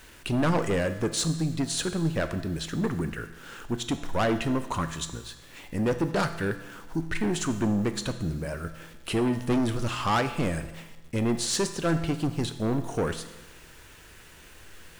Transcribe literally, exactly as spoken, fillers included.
Can now add that something did certainly happen to Mister Midwinter, which deprived him of consciousness, and that the doctor, who appears to have been mixed up in the matter, carried things with a high hand, and insisted on taking his own course